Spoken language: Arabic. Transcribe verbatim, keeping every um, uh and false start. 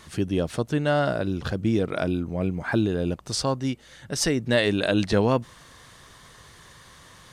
في ضيافتنا الخبير والمحلل الاقتصادي السيد نائل الجواب.